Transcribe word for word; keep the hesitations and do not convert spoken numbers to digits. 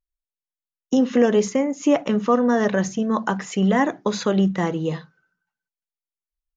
Inflorescencia en forma de racimo axilar o solitaria.